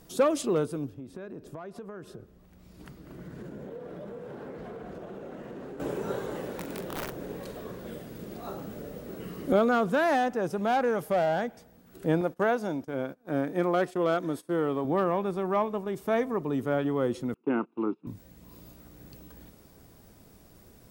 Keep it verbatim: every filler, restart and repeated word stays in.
Socialism, he said, it's vice versa. Well, now that, as a matter of fact, in the present uh, uh, intellectual atmosphere of the world, is a relatively favorable evaluation of capitalism.